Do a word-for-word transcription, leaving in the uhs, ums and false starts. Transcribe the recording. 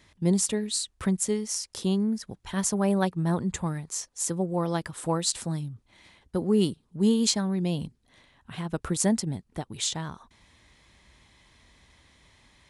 Ministers, princes, kings will pass away like mountain torrents, civil war like a forest flame. But we, we shall remain. I have a presentiment that we shall.